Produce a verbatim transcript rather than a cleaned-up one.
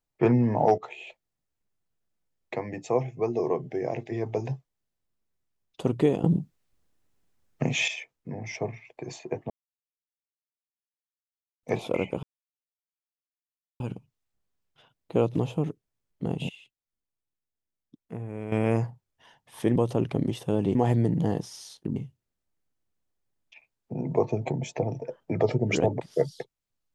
فيلم عوكل. كان بيتصور في بلدة أوروبية، عارف إيه هي البلدة؟ تركيا يا عم. ماشي، مش شرط تسأل. اسأل. أسألك آخر. كده اتناشر. ماشي. آه. فيلم بطل كان بيشتغل ايه؟ واحد من الناس ليه؟ البطل كان بيشتغل البطل كان بيشتغل بطل. ركز.